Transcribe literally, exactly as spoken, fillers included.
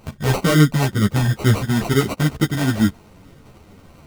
アフターネットワークの開発を主導するスペーステクノロジー。